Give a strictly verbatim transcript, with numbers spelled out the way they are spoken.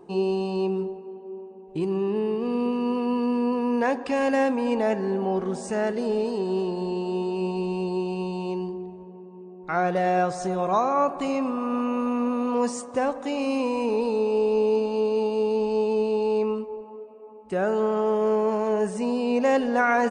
إنك لمن المرسلين على صراط مستقيم تنزيل العزيز